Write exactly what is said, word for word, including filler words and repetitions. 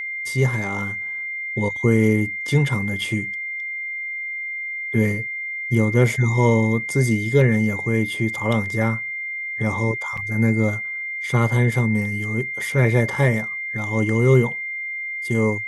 西海岸我会经常的去，对，有的时候自己一个人也会去陶朗家，然后躺在那个沙滩上面游晒晒太阳，然后游游泳，就